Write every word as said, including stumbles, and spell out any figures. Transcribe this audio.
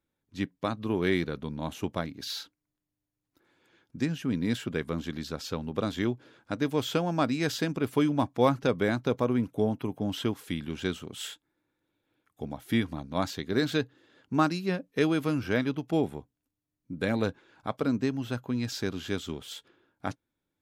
de padroeira do nosso país. Desde o início da evangelização no Brasil, a devoção a Maria sempre foi uma porta aberta para o encontro com seu Filho Jesus. Como afirma a nossa Igreja, Maria é o Evangelho do povo. Dela, aprendemos a conhecer Jesus, a